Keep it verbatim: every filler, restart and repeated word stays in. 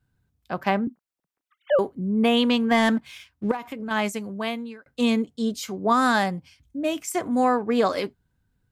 Okay. So naming them, recognizing when you're in each one makes it more real. It